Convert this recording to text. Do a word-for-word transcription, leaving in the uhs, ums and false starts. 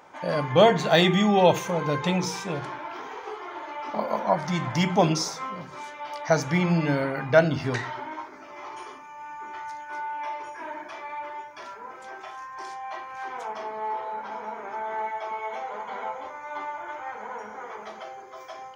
uh, bird's eye view of uh, the things uh, of the Deepams has been uh, done here.